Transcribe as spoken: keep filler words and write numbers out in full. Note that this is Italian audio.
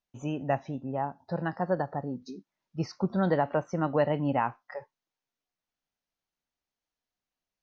La figlia torna a casa da Parigi, discutono della prossima guerra in Iraq.